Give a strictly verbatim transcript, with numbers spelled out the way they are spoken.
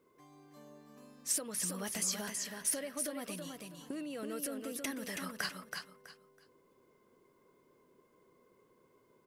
そもそも私はそれほどまでに海を望んでいたのだろうか。